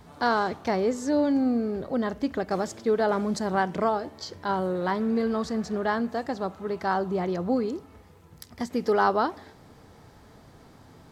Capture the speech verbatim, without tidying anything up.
Uh, que és un, un article que va escriure la Montserrat Roig l'any mil nou-cents noranta, que es va publicar al diari Avui, que es titulava